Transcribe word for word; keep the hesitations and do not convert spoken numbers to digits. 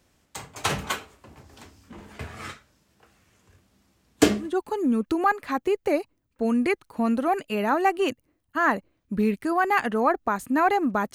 ᱡᱚᱠᱷᱚᱱ ᱧᱩᱛᱩᱢᱟᱱ ᱠᱷᱟᱹᱛᱤᱨᱛᱮ ᱯᱚᱱᱰᱤᱛ ᱠᱷᱚᱸᱫᱽᱨᱚᱱ ᱮᱲᱟᱣ ᱞᱟᱹᱜᱤᱫ ᱟᱨ ᱵᱷᱤᱲᱠᱟᱹᱣᱟᱱᱟᱜ ᱨᱚᱲ ᱯᱟᱥᱱᱟᱣ ᱨᱮᱢ ᱵᱟᱪᱷᱟᱣ